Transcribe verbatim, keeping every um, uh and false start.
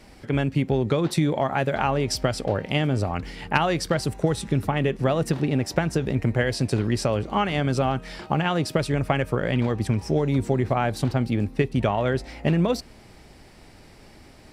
recommend people go to are either AliExpress or Amazon. AliExpress, of course, you can find it relatively inexpensive in comparison to the resellers on Amazon. On AliExpress, you're going to find it for anywhere between forty, forty-five, sometimes even fifty dollars. And in most